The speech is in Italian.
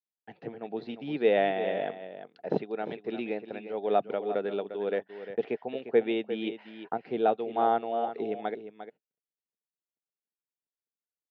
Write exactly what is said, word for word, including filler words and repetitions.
Mente meno positive è è sicuramente lì che entra in gioco la bravura dell'autore, perché comunque vedi anche il lato umano e maga